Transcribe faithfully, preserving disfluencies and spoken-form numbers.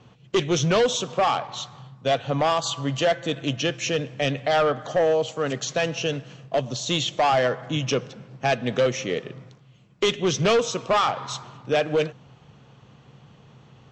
It was no surprise that Hamas rejected Egyptian and Arab calls for an extension of the ceasefire Egypt had negotiated. It was no surprise that when